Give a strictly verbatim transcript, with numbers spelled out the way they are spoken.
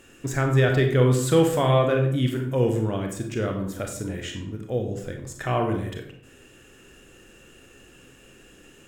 This Hanseatic goes so far that it even overrides the Germans' fascination with all things car-related.